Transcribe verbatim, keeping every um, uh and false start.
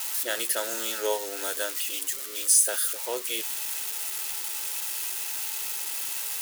یعنی تمام این راه اومدم که اینجا این صخره ها گیر